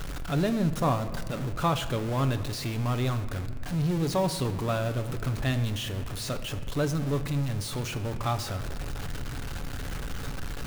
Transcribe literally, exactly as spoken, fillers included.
Olenin thought that Lukashka wanted to see Maryanka, and he was also glad of the companionship of such a pleasant-looking and sociable Cossack.